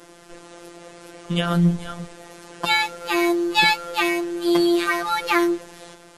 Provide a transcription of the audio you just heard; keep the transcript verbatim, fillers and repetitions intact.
娘娘。